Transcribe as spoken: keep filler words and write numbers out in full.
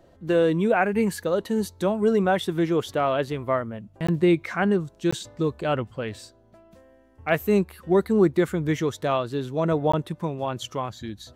the new editing skeletons don't really match the visual style as the environment, and they kind of just look out of place. I think working with different visual styles is one of one two point one's strong suits.